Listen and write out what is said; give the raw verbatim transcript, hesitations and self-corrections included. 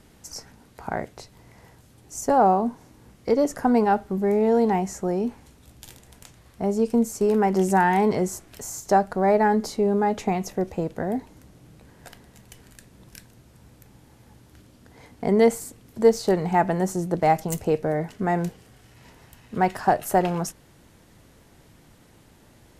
part. So it is coming up really nicely. As you can see, my design is stuck right onto my transfer paper. And this this shouldn't happen. This is the backing paper. My my cut setting was